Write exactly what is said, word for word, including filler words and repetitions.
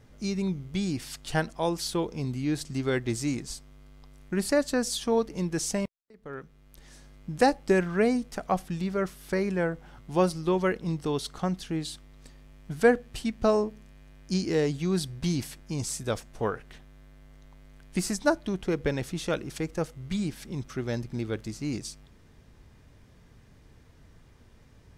Eating beef can also induce liver disease. Researchers showed in the same paper that the rate of liver failure was lower in those countries where people e uh, use beef instead of pork. This is not due to a beneficial effect of beef in preventing liver disease.